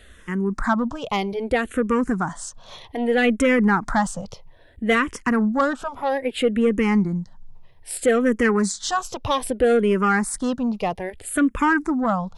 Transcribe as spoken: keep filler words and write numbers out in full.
and would probably end in death for both of us, and that I dared not press it. That, at a word from her, it should be abandoned. Still, that there was just a possibility of our escaping together to some part of the world